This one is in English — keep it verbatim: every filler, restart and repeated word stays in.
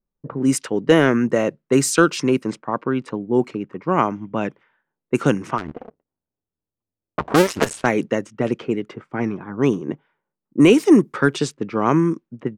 Police told them that they searched Nathan's property to locate the drum, but they couldn't find it. According to the site that's dedicated to finding Irene, Nathan purchased the drum the